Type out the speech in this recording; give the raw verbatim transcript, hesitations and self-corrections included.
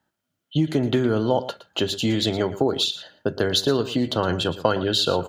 You can do a lot just using your voice, but there are still a few times you'll find yourself